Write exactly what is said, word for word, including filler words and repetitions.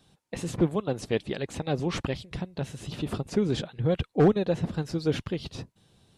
Es ist bewundernswert, wie Alexander so sprechen kann, dass es sich wie Französisch anhört, ohne dass er Französisch spricht.